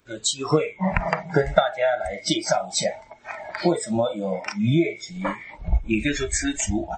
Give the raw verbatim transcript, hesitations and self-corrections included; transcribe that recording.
的机会，跟大家来介绍一下为什么有渔业局，也就是吃竹